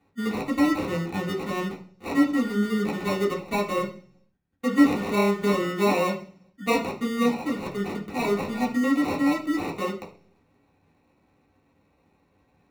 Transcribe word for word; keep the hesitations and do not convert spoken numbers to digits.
Masturbation, as he said, uses the need to go with a feather. This is all very well, but in your haste and suppose you have made a slight mistake.